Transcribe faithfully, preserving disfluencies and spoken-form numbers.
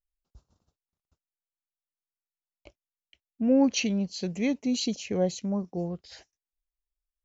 мученица две тысячи восьмой год